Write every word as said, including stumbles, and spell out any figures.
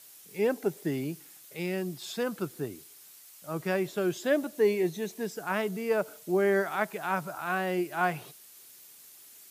empathy and sympathy. Okay, so sympathy is just this idea where I, I, I, I